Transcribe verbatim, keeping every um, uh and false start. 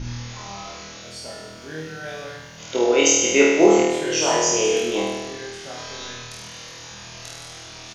Let's start with the rear derailleur. То есть тебе пофиг, что они едят.